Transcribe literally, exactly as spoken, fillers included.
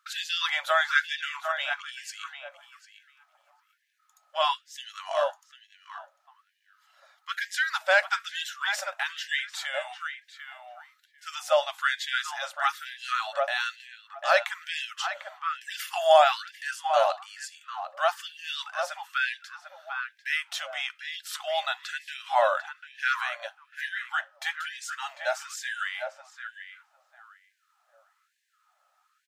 Zelda games aren't exactly known for being easy. Well, some of them are. Some of them are. But considering the fact that the most recent entry to to the Zelda franchise is Breath of the Wild, and I can vouch, Breath of the Wild is not easy. Breath of the Wild is in fact made to be old school Nintendo hard, having very ridiculous and unnecessary